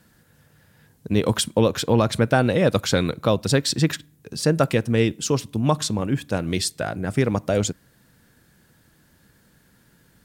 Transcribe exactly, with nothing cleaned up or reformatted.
Niin ollaanko me tämän eetoksen kautta, siksi, siksi sen takia, että me ei suostuttu maksamaan yhtään mistään, nämä firmat tajusivat,